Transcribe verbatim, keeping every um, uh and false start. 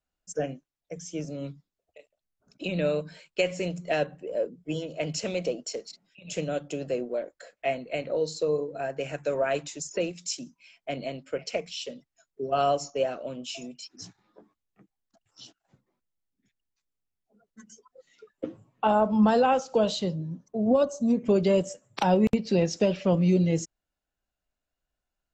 excuse me, you know, gets in, uh, being intimidated to not do their work. And, and also uh, they have the right to safety and, and protection whilst they are on duty. Uh, my last question, what new projects are we to expect from UNICEF?